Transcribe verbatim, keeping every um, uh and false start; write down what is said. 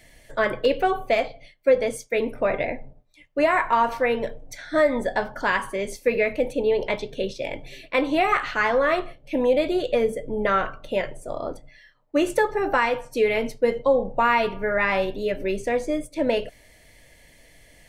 on April fifth for this spring quarter. We are offering tons of classes for your continuing education, and here at Highline, community is not canceled. We still provide students with a wide variety of resources to make